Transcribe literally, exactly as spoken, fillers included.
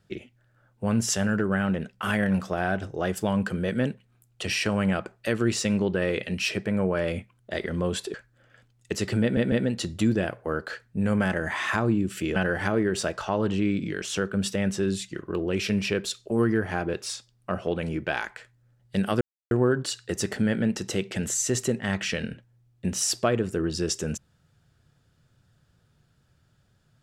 one centered around an ironclad, lifelong commitment to showing up every single day and chipping away at your most. It's a commitment to do that work no matter how you feel, no matter how your psychology, your circumstances, your relationships, or your habits are holding you back. In other words, it's a commitment to take consistent action in spite of the resistance.